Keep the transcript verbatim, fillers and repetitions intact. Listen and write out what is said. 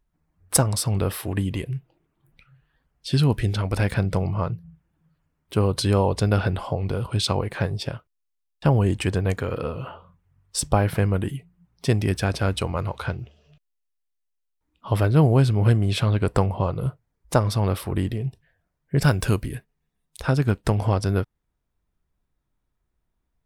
葬送的芙莉莲。其实我平常不太看动漫，就只有真的很红的会稍微看一下。像我也觉得那个 Spy Family 间谍家家酒蛮好看的。好，反正我为什么会迷上这个动画呢？葬送的芙莉莲，因为它很特别，它这个动画真的